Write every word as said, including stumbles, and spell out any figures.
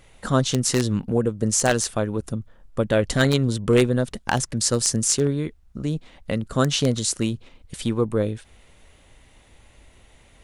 consciences would have been satisfied with them, but D'Artagnan was brave enough to ask himself sincerely and conscientiously if he were brave.